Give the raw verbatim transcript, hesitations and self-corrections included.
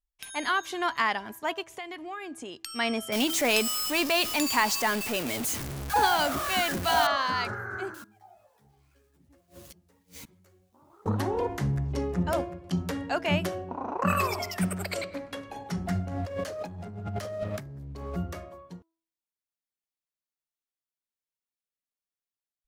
And optional add-ons like extended warranty, minus any trade, rebate, and cash down payment. Oh, good box! Oh, okay.